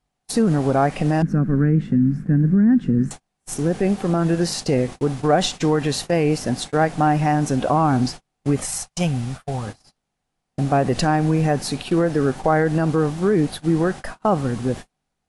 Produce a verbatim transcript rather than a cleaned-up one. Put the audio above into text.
Sooner would I commence operations than the branches, slipping from under the stick, would brush George's face and strike my hands and arms with stinging force. And by the time we had secured the required number of roots, we were covered with